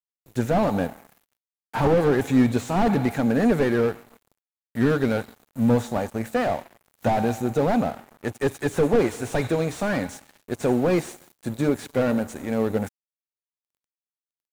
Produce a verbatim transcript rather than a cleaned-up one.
development. However, if you decide to become an innovator, you're going to most likely fail. That is the dilemma. It, it's, it's a waste. It's like doing science. It's a waste to do experiments that you know are going to